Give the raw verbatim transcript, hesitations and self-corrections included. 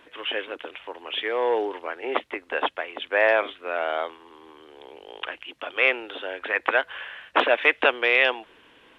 procés de transformació urbanístic, d'espais verds, d'equipaments, etcètera, s'ha fet també amb